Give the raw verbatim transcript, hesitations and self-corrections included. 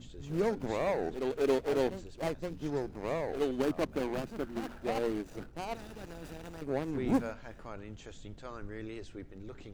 You'll grow. It'll, it'll, it'll. I think you will grow. It'll wake up the rest of your days. We've uh, had quite an interesting time, really, as we've been looking